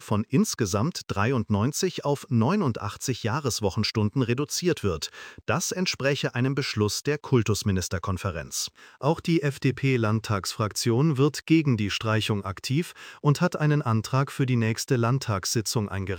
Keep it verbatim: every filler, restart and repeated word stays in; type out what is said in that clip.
von insgesamt dreiundneunzig auf neunundachtzig Jahreswochenstunden reduziert wird. Das entspräche einem Beschluss der Kultusministerkonferenz. Auch die F D P-Landtagsfraktion wird gegen die Streichung aktiv und hat einen Antrag für die nächste Landtagssitzung eingereicht.